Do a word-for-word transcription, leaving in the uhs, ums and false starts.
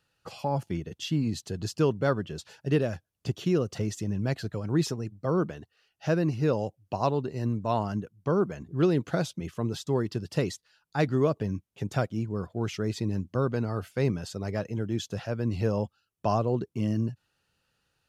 coffee to cheese to distilled beverages. I did a tequila tasting in Mexico, and recently bourbon. Heaven Hill Bottled in Bond bourbon really impressed me from the story to the taste. I grew up in Kentucky where horse racing and bourbon are famous, and I got introduced to Heaven Hill Bottled in